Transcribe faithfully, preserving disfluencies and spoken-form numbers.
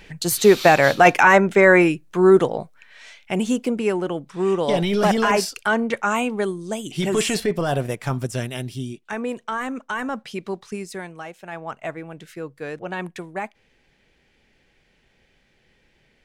Just do it better. Like, I'm very brutal. And he can be a little brutal, yeah, and he, but he likes, I under I relate. He pushes people out of their comfort zone, and he. I mean, I'm I'm a people pleaser in life, and I want everyone to feel good. When I'm direct.